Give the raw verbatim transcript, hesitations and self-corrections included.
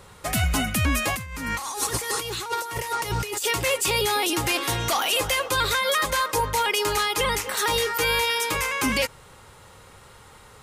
पीछे पीछे आई पे कोई ते बहाला बाबू बड़ी मार खाई पे।